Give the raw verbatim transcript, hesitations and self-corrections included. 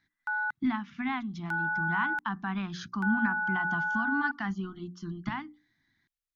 La franja litoral apareix com una plataforma quasi horitzontal